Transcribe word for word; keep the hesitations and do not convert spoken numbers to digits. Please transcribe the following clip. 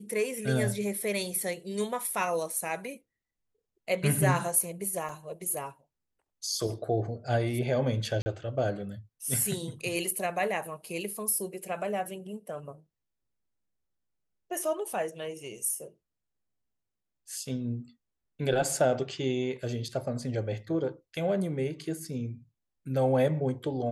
três linhas de É. referência em uma fala, sabe? É bizarro, Uhum. assim, é bizarro, é bizarro. Socorro. Aí realmente haja trabalho, né? Sim, eles trabalhavam, aquele fansub trabalhava em Gintama. O pessoal não faz mais isso. Sim. Engraçado que a gente tá falando assim de abertura. Tem um anime que, assim, não é muito longo